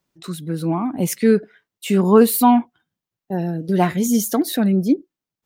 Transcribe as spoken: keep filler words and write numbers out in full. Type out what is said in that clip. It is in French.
tous besoin? Est-ce que tu ressens, heu, de la résistance sur LinkedIn?